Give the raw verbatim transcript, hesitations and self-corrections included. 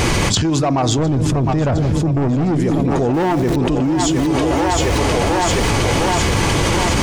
os rios da Amazônia, fronteira com Bolívia, com Colômbia, com tudo isso.